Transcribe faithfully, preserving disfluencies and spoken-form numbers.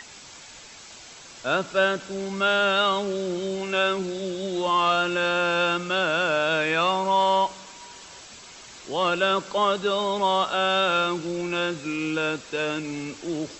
أَفَتُمَارُونَهُ عَلَىٰ مَا يَرَىٰ وَلَقَدْ رَآهُ نَزْلَةً أُخْرَىٰ